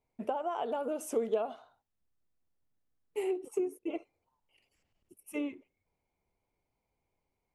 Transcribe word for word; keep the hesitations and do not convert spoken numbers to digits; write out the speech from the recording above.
sentada al lado suya. Sí, sí, sí.